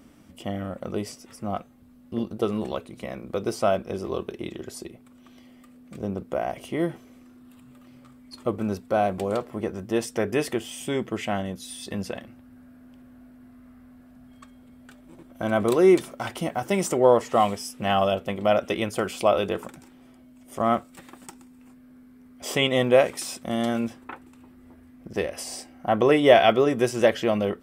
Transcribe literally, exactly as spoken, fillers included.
camera, at least it's not, it doesn't look like you can, but this side is a little bit easier to see. And then the back here. Let's open this bad boy up. We get the disc. That disc is super shiny. It's insane. And I believe, I can't, I think it's the world's strongest now that I think about it. The insert's slightly different. Front, scene index, and this. I believe, yeah, I believe this is actually on the